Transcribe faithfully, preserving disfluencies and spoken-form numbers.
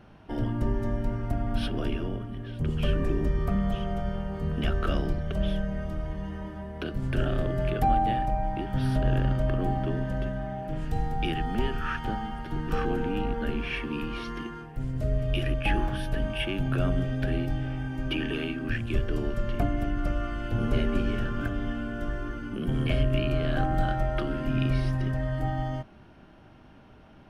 Svajones, tos liūdnos, nekaltos, tad traukia mane ir save apraudoti, ir mirštant žolyną išvysti, ir džiūstančiai gamtai tyliai užgiedoti. Ne vieną, ne vieną tu vysti.